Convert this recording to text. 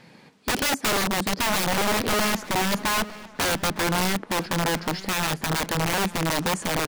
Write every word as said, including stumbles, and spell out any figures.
یکی از تناقضات مهم این است که نسبت به دوران پرجنب و جوش‌تر از تمدن‌های زندگی سال